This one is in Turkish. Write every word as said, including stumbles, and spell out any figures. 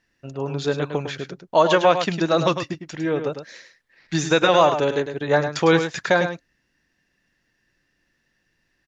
Ben de onun üzerine konuşuyorduk. Acaba kimdi lan o deyip duruyor da. Bizde de vardı öyle biri. Yani tuvaleti tıkayan